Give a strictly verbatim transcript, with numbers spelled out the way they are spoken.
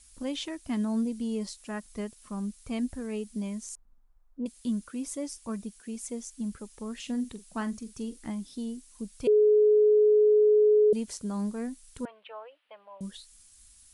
Pleasure can only be extracted from temperateness. It increases or decreases in proportion to quantity, and he who takes lives longer to enjoy the most.